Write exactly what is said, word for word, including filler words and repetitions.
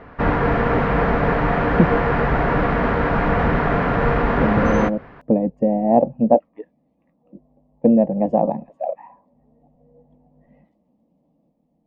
Belajar ntar bener, nggak salah nggak salah.